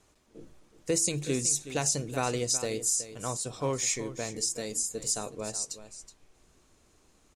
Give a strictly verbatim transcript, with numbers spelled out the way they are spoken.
This includes Pleasant Valley Estates and also Horseshoe Bend Estates to the southwest.